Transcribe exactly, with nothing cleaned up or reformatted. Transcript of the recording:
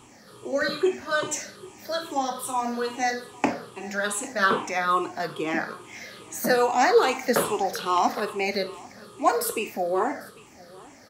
Or you could put flip-flops on with it and dress it back down again. So I like this little top. I've made it once before.